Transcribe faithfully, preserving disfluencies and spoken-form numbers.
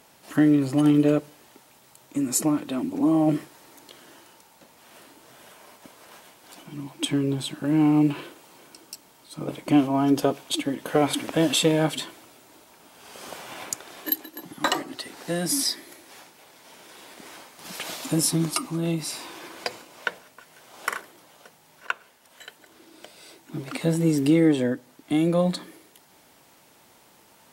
Spring is lined up in the slot down below. And we'll turn this around so that it kind of lines up straight across with that shaft. Now we're going to take this, drop this in its place. And because these gears are angled,